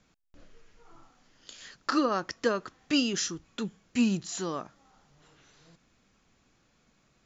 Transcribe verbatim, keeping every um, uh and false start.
как так пишут тупица